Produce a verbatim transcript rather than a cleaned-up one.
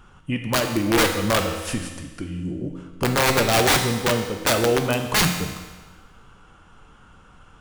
It might be worth another fifty to you to know that I wasn't going to tell old man Compton.